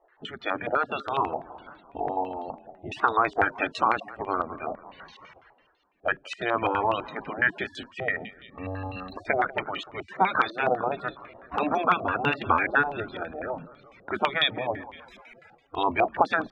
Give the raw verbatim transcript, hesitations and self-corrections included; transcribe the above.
출제를 하셔서 어, 이 상황에 잘 대처하시기 바랍니다. 마취의 마음을 어떻게 돌릴 수 있을지 음, 생각해 보시고 생각하시는 건 이제 당분간 만나지 말자는 얘기 아니에요. 그 속에 뭐 어, 몇 퍼센트